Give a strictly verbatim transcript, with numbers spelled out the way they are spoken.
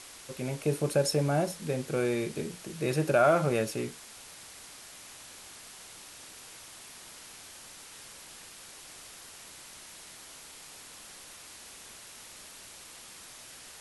tienen que esforzarse más dentro de, de- de- de ese trabajo y así.